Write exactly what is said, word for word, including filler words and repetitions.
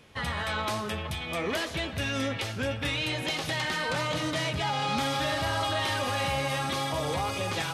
Rushing through the busy town. Where do they go? Moving on their way, or walking down.